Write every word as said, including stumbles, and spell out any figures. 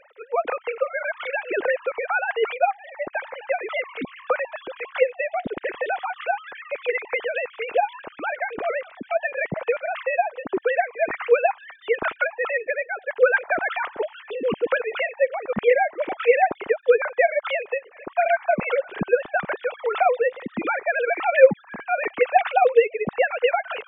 Cuando se convertirá en el resto que va a la deriva, esta gente hoy bien, con eso es suficiente para hacerse la pasta. ¿Qué quieren que yo les diga? Margan Gore, para el recorrido trasera de superan gran escuela, sientan precedente de cal secuela en cada campo, y un superviviente cuando quiera, como quiera, que ellos juegan te arrepienten. Para Ramiro, lo esta versión full laude, si marcan el Bernabéu, a ver quién te aplaude, Cristiano lleva Cristo.